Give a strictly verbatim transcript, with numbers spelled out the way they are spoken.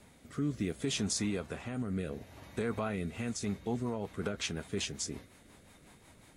improve the efficiency of the hammer mill, thereby enhancing overall production efficiency.